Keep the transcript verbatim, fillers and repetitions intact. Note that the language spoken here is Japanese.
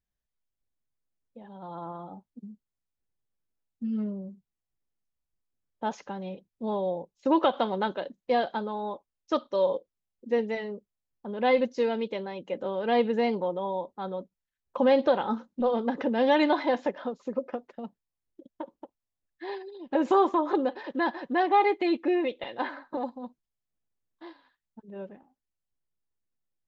いやー、うん。確かに。もう、すごかったもん。なんか、いや、あの、ちょっと、全然、あの、ライブ中は見てないけど、ライブ前後の、あの、コメント欄の、なんか流れの速さがすごかった。そうそう、な、な、流れていくみたいな。感じだね。